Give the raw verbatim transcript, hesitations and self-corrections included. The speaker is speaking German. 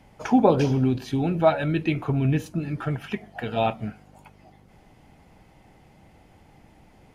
Oktoberrevolution war er mit den Kommunisten in Konflikt geraten.